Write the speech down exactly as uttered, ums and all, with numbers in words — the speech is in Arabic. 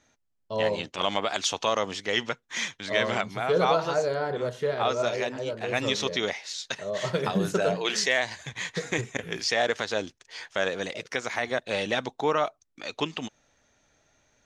يعني اه. طالما بقى الشطاره مش جايبه مش اه جايبه نشوف همها، لنا بقى حاجه فعاوز يعني بقى، شعر عاوز بقى، اي حاجه اغني اغني نفهم صوتي يعني. وحش. اه يعني عاوز صوت- اقول شعر شعر فشلت. فلقيت كذا حاجه. آه، لعب الكوره كنت